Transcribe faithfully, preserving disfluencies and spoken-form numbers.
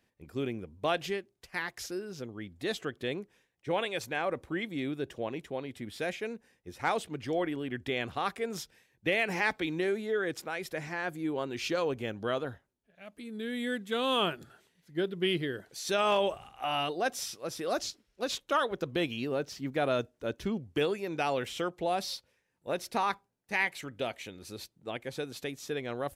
including the budget, taxes, and redistricting. Joining us now to preview the twenty twenty-two session is House Majority Leader Dan Hawkins. Dan, Happy New Year. It's nice to have you on the show again, brother. Happy New Year, John. It's good to be here. So uh, let's let's see. Let's let's start with the biggie. Let's. You've got a, a two billion dollars surplus. Let's talk tax reductions. This, like I said, the state's sitting on roughly